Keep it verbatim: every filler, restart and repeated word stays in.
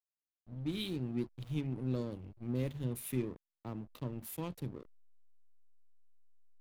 Being with him alone made her feel uncomfortable.